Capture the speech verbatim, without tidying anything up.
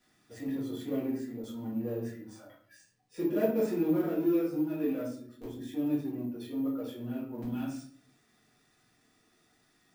las ciencias sociales y las humanidades y las artes. Se trata, sin lugar a dudas, de una de las exposiciones de orientación vacacional por más